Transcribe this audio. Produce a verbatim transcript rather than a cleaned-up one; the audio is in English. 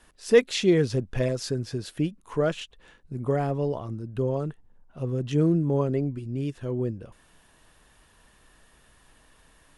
Six years had passed since his feet crushed the gravel on the dawn of a June morning beneath her window.